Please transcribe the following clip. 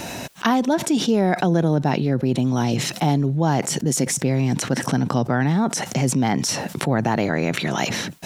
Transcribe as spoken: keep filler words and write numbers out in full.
I'd love to hear a little about your reading life and what this experience with clinical burnout has meant for that area of your life.